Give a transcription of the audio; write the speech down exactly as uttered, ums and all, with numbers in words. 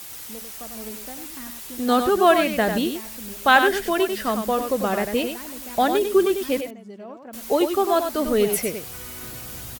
নটবরের দাবি, পারস্পরিক সম্পর্ক বাড়াতে অনেকগুলি ক্ষেত্রে ঐকমত্য হয়েছে।